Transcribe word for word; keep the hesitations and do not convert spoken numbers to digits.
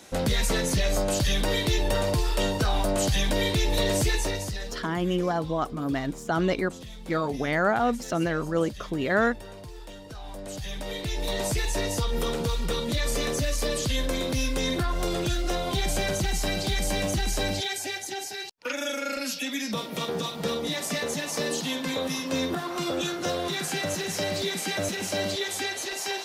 Tiny level up moments, some that you're you're aware of, some that are really clear.